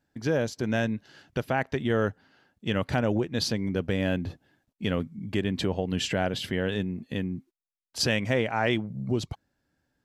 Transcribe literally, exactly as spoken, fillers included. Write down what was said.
exist. And then the fact that you're, you know, kind of witnessing the band, you know, get into a whole new stratosphere in, in saying, hey, I was